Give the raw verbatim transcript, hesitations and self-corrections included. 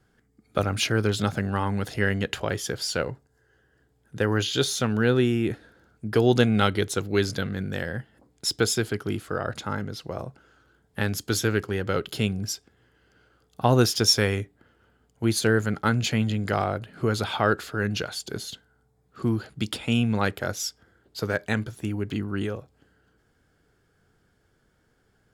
but I'm sure there's nothing wrong with hearing it twice if so. There was just some really golden nuggets of wisdom in there, specifically for our time as well, and specifically about kings. All this to say, we serve an unchanging God who has a heart for injustice, who became like us so that empathy would be real.